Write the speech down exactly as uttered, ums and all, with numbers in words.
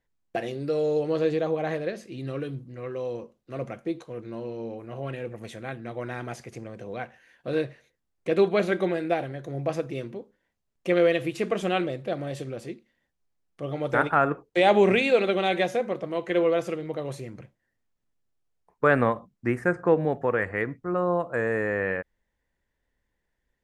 Aprendo, vamos a decir, a jugar ajedrez y no lo, no lo, no lo practico, no, no juego a nivel profesional, no hago nada más que simplemente jugar. Entonces, ¿qué tú puedes recomendarme como un pasatiempo que me beneficie personalmente, vamos a decirlo así? Porque como te Ah, digo, al- estoy aburrido, no tengo nada que hacer, pero tampoco quiero volver a hacer lo mismo que hago siempre. bueno, dices como por ejemplo, eh,